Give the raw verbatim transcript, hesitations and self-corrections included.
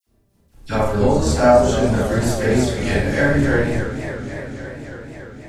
Top rules established in the free space begin every journey.